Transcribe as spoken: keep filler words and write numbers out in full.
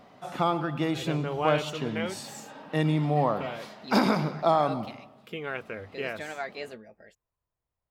congregation questions anymore. um, okay. King Arthur, yes. Joan of Arc is a real person.